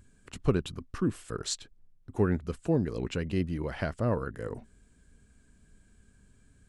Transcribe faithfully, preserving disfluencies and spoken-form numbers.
to put it to the proof first, according to the formula which I gave you a half hour ago.